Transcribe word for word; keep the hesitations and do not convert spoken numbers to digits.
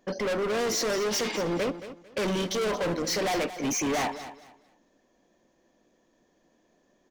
El cloruro de sodio se funde, el líquido conduce la electricidad.